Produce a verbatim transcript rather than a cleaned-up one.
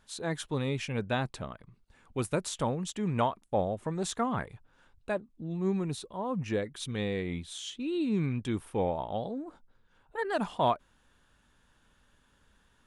explanation at that time was that stones do not fall from the sky, that luminous objects may seem to fall, and that hot